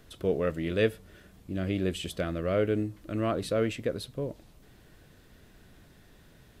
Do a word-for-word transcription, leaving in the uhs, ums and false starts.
support wherever you live. You know, he lives just down the road, and, and rightly so, he should get the support.